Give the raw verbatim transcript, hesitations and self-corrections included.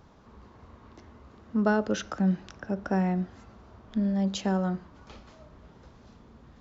бабушка какая начало